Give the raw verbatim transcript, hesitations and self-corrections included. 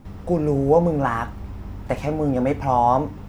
กูรู้ว่ามึงรักแต่แค่มึงยังไม่พร้อม